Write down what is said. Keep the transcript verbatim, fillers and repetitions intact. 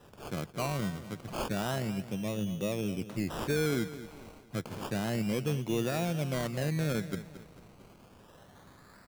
שעתיים, אחר שתיים, איתמר ענבר וקייסד, אחר שתיים, עדן גולן המאמנת.